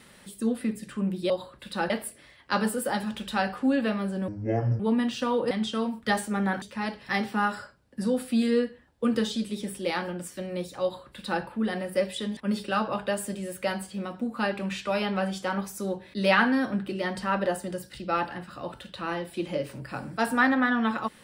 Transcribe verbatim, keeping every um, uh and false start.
Nicht so viel zu tun wie auch total jetzt. Aber es ist einfach total cool, wenn man so eine Woman-Show ist, dass man dann einfach so viel Unterschiedliches lernt. Und das finde ich auch total cool an der Selbstständigkeit. Und ich glaube auch, dass so dieses ganze Thema Buchhaltung, Steuern, was ich da noch so lerne und gelernt habe, dass mir das privat einfach auch total viel helfen kann. Was meiner Meinung nach auch